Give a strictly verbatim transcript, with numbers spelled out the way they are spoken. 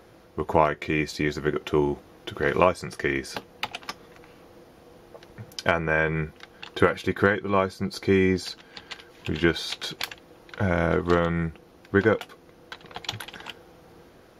required keys to use the VigUp tool to create license keys. And then to actually create the license keys, we just uh, run VigUp